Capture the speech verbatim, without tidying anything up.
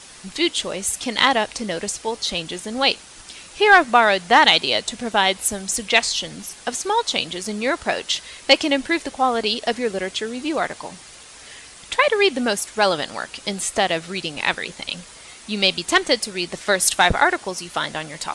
Food choice can add up to noticeable changes in weight. Here I've borrowed that idea to provide some suggestions of small changes in your approach that can improve the quality of your literature review article. Try to read the most relevant work instead of reading everything. You may be tempted to read the first five articles you find on your topic.